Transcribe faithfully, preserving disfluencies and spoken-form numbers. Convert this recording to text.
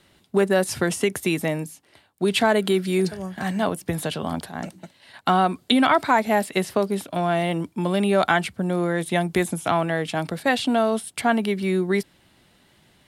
with us for six seasons. We try to give you, I know it's been such a long time. Um, you know, our podcast is focused on millennial entrepreneurs, young business owners, young professionals, trying to give you resources